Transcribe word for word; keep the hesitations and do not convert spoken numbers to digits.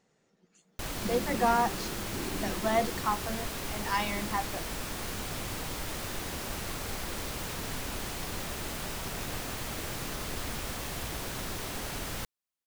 They forgot that lead, copper, and iron have the